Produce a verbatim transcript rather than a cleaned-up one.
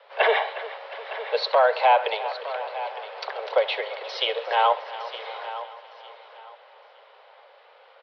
The spark happening. I'm quite sure you can see it now.